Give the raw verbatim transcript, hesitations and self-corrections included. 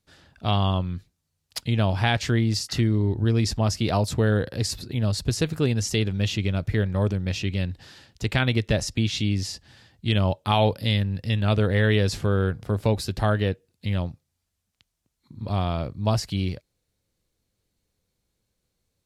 um, you know, hatcheries to release muskie elsewhere, you know, specifically in the state of Michigan, up here in northern Michigan, to kind of get that species, you know, out in, in other areas for, for folks to target, you know, uh, muskie